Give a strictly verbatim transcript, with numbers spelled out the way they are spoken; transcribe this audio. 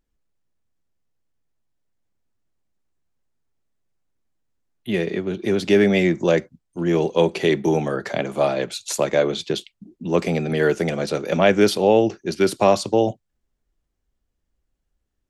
Yeah, it was it was giving me like real okay boomer kind of vibes. It's like I was just looking in the mirror thinking to myself, am I this old? Is this possible?